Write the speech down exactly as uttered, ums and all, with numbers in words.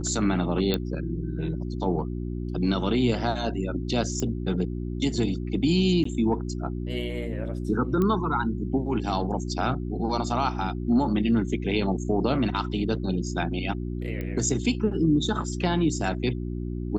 تسمى نظرية التطور. النظرية هذه يا رجال سببت جدل كبير في وقتها، بغض النظر عن قبولها أو رفضها، وأنا صراحة مؤمن إنه الفكرة هي مرفوضة من عقيدتنا الإسلامية. بس الفكرة إن شخص كان يسافر